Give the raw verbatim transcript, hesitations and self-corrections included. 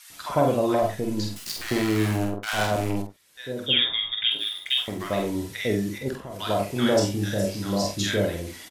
kind of a lesson to um, the, the is, is kind of like the nineteen thirties Nazi Germany.